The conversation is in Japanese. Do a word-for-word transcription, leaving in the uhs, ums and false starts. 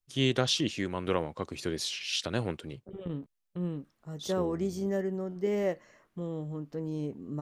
きらしいヒューマンドラマを書く人でしたね、本当に。うん、うん。あ、じゃあオリジそう。ナルので、もう本当に